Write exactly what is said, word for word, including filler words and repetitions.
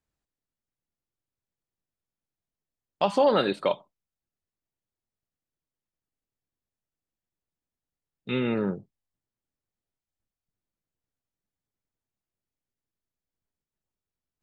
あ、そうなんですか。うん。